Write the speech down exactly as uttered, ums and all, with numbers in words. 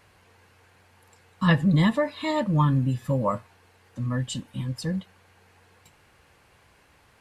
"I've never had one before," the merchant answered.